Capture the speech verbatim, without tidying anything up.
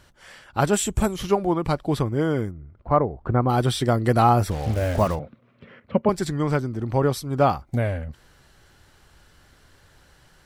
아저씨판 수정본을 받고서는 괄호 그나마 아저씨가 한 게 나아서 네. 괄호 첫 번째 증명사진들은 버렸습니다. 네.